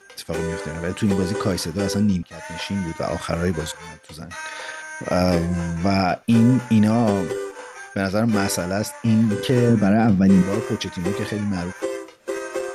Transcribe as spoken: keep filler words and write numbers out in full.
اتفاق میفته، ولی تو این بازی کایسدو اصلا نیمکت نشین بود و آخرای بازی اومد تو زمین و این اینا به نظر مسئله است. این که برای اولین بار پوچتینو که خیلی معروف